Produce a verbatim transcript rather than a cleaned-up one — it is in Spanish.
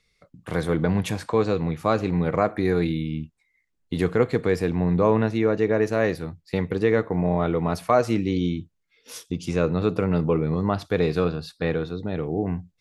resuelve muchas cosas muy fácil, muy rápido y, y yo creo que pues el mundo aún así va a llegar es a eso, siempre llega como a lo más fácil y, y quizás nosotros nos volvemos más perezosos, pero eso es mero boom.